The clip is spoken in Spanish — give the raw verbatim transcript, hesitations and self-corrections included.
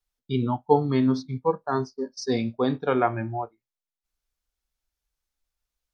y no con menos importancia se encuentra la memoria.